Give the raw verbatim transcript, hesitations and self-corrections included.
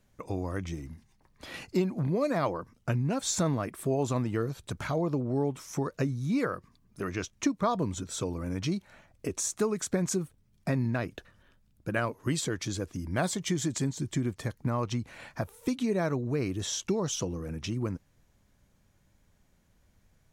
org. In one hour, enough sunlight falls on the Earth to power the world for a year. There are just two problems with solar energy. It's still expensive and night. But now researchers at the Massachusetts Institute of Technology have figured out a way to store solar energy when